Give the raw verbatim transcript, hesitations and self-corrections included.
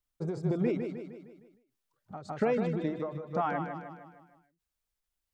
this belief, a strange belief of the time,